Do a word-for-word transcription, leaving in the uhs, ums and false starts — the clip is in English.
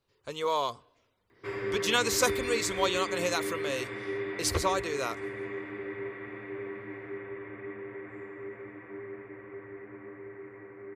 And you are. But do you know the second reason why you're not going to hear that from me is because I do that.